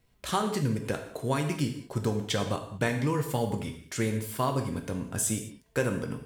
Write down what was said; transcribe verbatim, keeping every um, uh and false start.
ꯊꯥꯡꯖ ꯅꯨꯃꯤꯠꯇ ꯈ꯭ꯋꯥꯏꯗꯒꯤ ꯈꯨꯗꯣꯡꯆꯥꯕ ꯕꯦꯡꯒ꯭ꯂꯣꯔ ꯐꯥꯎꯕꯒꯤ ꯇ꯭ꯔꯦꯟ ꯐꯥꯕꯒꯤ ꯃꯇꯝ ꯑꯁꯤ ꯀꯔꯝꯕꯅꯣ?